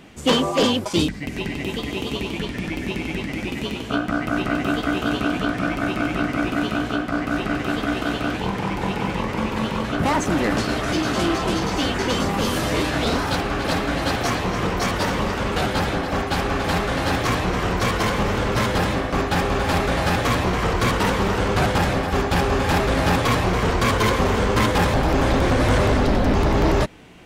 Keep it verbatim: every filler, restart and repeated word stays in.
Passengers.